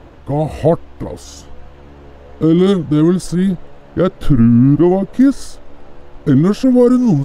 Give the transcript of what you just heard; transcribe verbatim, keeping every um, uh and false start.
Hva hardt, ass. Eller, det vil si, jeg tror det var Kiss. Ellers så var det noen